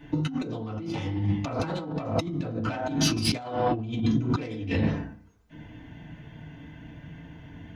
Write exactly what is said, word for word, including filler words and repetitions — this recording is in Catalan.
Cultura del mateix any, pertany al Partit Democràtic Social Unit d'Ucraïna.